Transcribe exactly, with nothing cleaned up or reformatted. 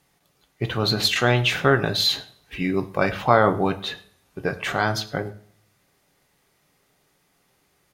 It was a strange furnace, fueled by firewood, with a transparent